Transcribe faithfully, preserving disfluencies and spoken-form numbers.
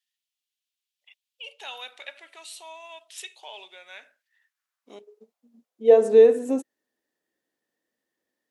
Então, é, é porque eu sou psicóloga, né? E, e às vezes